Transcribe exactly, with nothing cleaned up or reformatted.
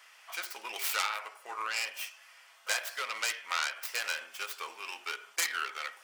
just a little shy of a quarter inch. That's going to make my tenon just a little bit bigger than a